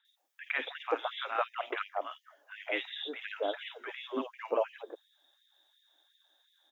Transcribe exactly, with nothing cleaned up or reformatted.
Aquesta fase serà aplicable a aquests mitjans i operin la millor manera.